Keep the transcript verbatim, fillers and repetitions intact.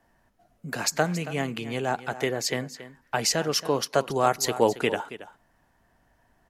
Gaztandegian ginela atera zen Aizarozko ostatua hartzeko aukera.